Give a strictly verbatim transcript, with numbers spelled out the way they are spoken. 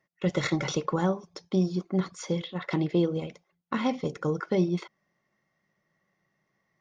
Rydych yn gallu gweld byd natur ac anifeiliaid a hefyd golygfeydd.